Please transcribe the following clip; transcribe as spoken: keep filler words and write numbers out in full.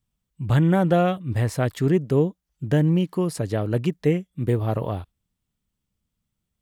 ᱵᱟᱱᱱᱟᱫᱟ ᱵᱷᱮᱥᱟ ᱪᱩᱨᱤᱛ ᱫᱚ ᱫᱟᱹᱱᱢᱤ ᱠᱚ ᱥᱟᱡᱟᱣ ᱞᱟᱹᱜᱤᱫ ᱛᱮ ᱵᱮᱣᱦᱟᱨᱚᱜᱼᱟ ᱾